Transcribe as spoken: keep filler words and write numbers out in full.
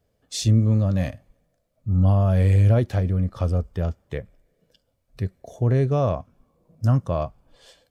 新聞がね、まあえらい大量に飾ってあって、でこれがなんか